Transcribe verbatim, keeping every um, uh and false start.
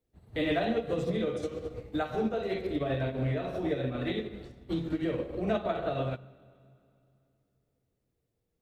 En el año dos mil ocho, la Junta Directiva de la Comunidad Judía de Madrid incluyó un apartado de